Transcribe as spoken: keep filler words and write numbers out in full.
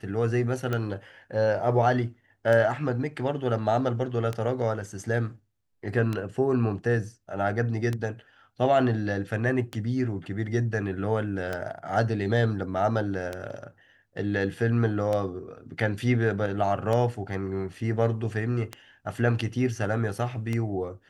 اللي هو زي مثلا آه، ابو علي، آه، احمد مكي برضو لما عمل برضو لا تراجع ولا استسلام، كان فوق الممتاز، انا عجبني جدا. طبعا ال- الفنان الكبير والكبير جدا اللي هو ال- عادل امام لما عمل آه، ال- الفيلم اللي هو كان فيه ب- ب- العراف، وكان فيه برضو فاهمني افلام كتير، سلام يا صاحبي